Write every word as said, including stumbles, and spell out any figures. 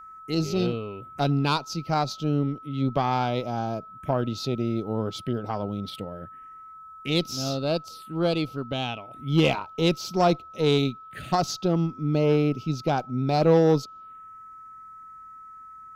isn't Ew. a Nazi costume you buy at Party City or Spirit Halloween store. It's no, that's ready for battle. Yeah, it's like a custom made. He's got medals.